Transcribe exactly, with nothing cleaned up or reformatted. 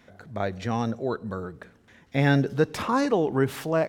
by John Ortberg. And the title reflects